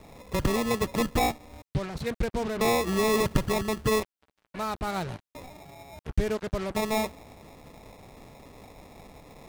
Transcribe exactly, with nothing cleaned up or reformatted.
Te pedimos disculpas por la siempre pobre voz y hoy especialmente más apagada. Espero que por lo menos